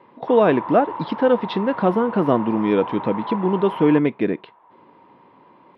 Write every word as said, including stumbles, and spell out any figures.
Bu kolaylıklar iki taraf için de kazan kazan durumu yaratıyor tabii ki. Bunu da söylemek gerek.